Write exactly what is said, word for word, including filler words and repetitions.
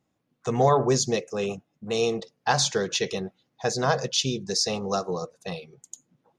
The more whimsically named Astro Chicken has not achieved the same level of fame.